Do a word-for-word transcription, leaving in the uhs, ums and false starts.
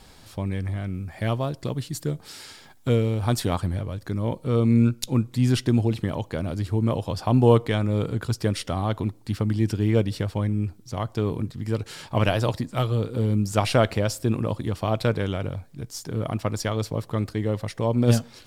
von den Herrn Herwald, glaube ich, hieß der. Äh, Hans-Joachim Herwald, genau. Ähm, und diese Stimme hole ich mir auch gerne. Also ich hole mir auch aus Hamburg gerne äh, Christian Stark und die Familie Dreger, die ich ja vorhin sagte. Und wie gesagt, aber da ist auch die Sache, ähm, Sascha, Kerstin und auch ihr Vater, der leider letzt, äh, Anfang des Jahres, Wolfgang Dreger, verstorben ist. Ja.